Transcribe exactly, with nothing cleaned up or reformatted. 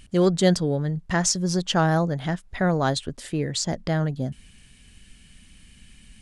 The old gentlewoman, passive as a child and half paralyzed with fear, sat down again.